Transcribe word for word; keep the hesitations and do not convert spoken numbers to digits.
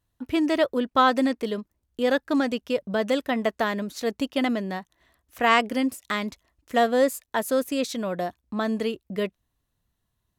ആഭ്യന്തര ഉൽപ്പാദനത്തിലും ഇറക്കുമതിക്ക് ബദൽ കണ്ടെത്താനും ശ്രദ്ധിക്കണമെന്ന് ഫ്രാഗ്രൻസ് ആൻഡ് ഫ്ലവേഴ്സ് അസോസിയേഷനോട് മന്ത്രി ഗഡ്